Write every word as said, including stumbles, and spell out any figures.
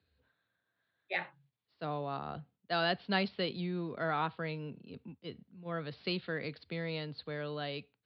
Yeah. So, uh, oh, that's nice that you are offering y- it more of a safer experience where, like,